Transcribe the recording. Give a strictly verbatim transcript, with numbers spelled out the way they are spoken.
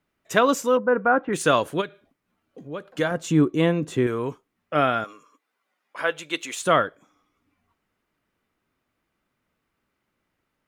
Tell us a little bit about yourself. What what got you into? Um, how did you get your start?